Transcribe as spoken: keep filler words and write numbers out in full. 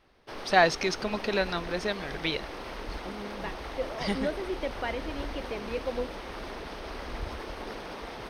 O sea, es que es como que los nombres se me olvidan. No sé si te parece bien que te envíe como